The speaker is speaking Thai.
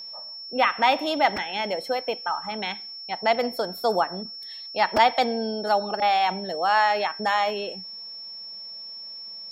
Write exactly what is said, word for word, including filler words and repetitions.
อยากได้ที่แบบไหนอ่ะเดี๋ยวช่วยติดต่อให้ไหมอยากได้เป็นสวนสวนอยากได้เป็นโรงแรมหรือว่าอยากได้